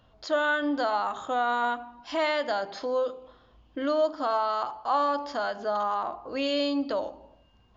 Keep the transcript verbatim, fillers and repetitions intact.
turned her head to look out the window.